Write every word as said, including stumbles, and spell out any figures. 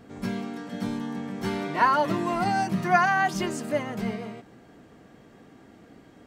Now the wood thrush is vanished.